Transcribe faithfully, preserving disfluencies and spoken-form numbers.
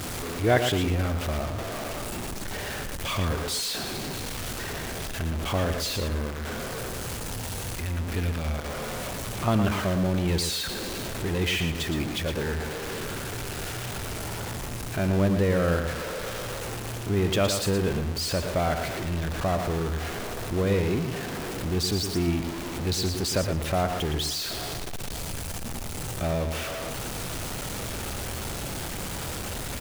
you actually have uh, parts, and the parts are in a bit of a unharmonious relation to each other. And when they are readjusted and set back in their proper way, this is the this is the seven factors of